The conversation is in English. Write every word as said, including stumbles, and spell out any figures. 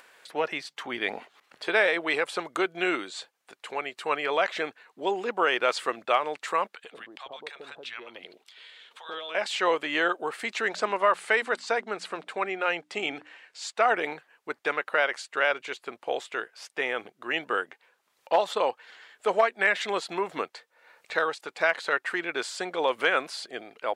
what he's tweeting. Today, we have some good news. The twenty twenty election will liberate us from Donald Trump and Republican hegemony. For our last show of the year, we're featuring some of our favorite segments from twenty nineteen, starting with Democratic strategist and pollster Stan Greenberg. Also, the white nationalist movement. Terrorist attacks are treated as single events in El